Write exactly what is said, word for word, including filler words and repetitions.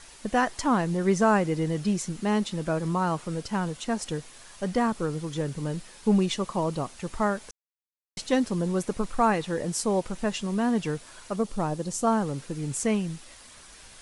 At that time there resided in a decent mansion about a mile from the town of Chester a dapper little gentleman whom we shall call Doctor Parkes. This gentleman was the proprietor and sole professional manager of a private asylum for the insane.